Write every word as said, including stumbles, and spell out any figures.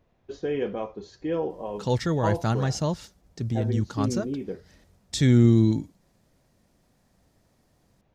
say about the skill of culture where I found myself to be a new concept, to